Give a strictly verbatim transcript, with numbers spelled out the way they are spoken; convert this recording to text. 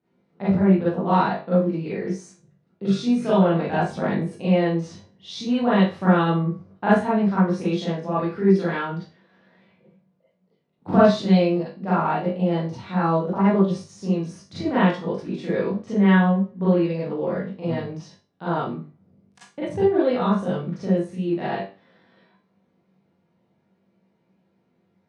I partied with a lot over the years. She's still one of my best friends. And she went from us having conversations while we cruised around, questioning God and how the Bible just seems too magical to be true, to now believing in the Lord. And um, it's been really awesome to see that